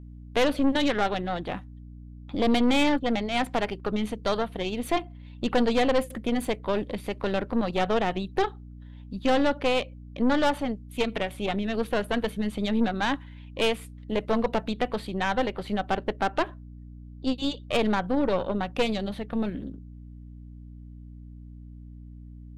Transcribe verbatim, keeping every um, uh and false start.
Pero si no, yo lo hago en olla. Le meneas, le meneas para que comience todo a freírse. Y cuando ya le ves que tiene ese, col- ese color como ya doradito, yo lo que, no lo hacen siempre así, a mí me gusta bastante, así me enseñó mi mamá, es le pongo papita cocinada, le cocino aparte papa, y el maduro o maqueño, no sé cómo